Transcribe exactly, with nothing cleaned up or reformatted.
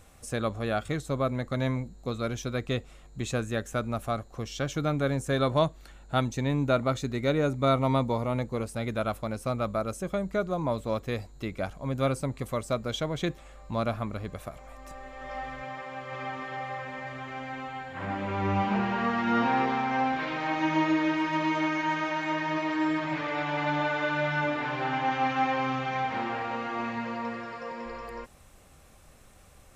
سیلاب‌های اخیر صحبت می‌کنیم. گزارش شده که بیش از صد نفر کشته شدند در این سیلاب‌ها. همچنین در بخش دیگری از برنامه بحران گرسنگی در افغانستان را بررسی خواهیم کرد و موضوعات دیگر. امیدوارم که فرصت داشته باشید. ما را همراهی بفرمایید.